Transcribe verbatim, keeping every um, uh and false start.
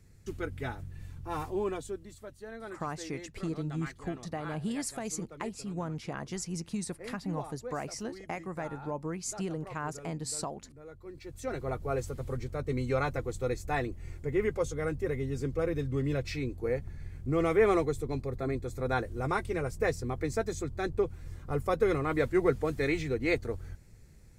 Christchurch appeared in youth court today. Now, he is facing eighty-one charges. He's accused of cutting off his bracelet, aggravated robbery, stealing cars and assault. Dalla concezione con la quale è stata progettata e migliorata questo restyling, perché io vi posso garantire che gli esemplari del duemilacinque non avevano questo comportamento stradale. La macchina è la stessa, ma pensate soltanto al fatto che non abbia più quel ponte rigido dietro.